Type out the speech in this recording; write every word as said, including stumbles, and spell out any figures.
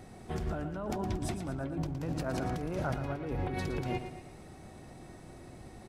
अर्नव और लूसी मनाली घूमने जा सकते हैं आने वाले एपिसोड में।